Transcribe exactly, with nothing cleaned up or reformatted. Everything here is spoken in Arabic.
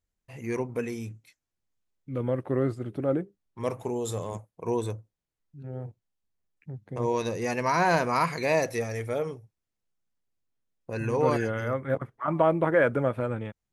يوروبا ليج. ده ماركو رويز اللي بتقول عليه؟ ماركو روزا، اه روزا. اه. اوكي. هو ده يعني معاه معاه حاجات يعني فاهم. فاللي هو يقدر ي- يعني. يعرف عنده عنده حاجة يقدمها فعلا يعني.